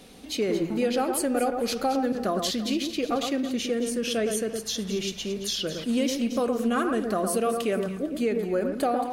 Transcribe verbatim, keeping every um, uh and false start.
W bieżącym roku szkolnym to trzydzieści osiem tysięcy sześćset trzydzieści trzy. Jeśli porównamy to z rokiem ubiegłym, to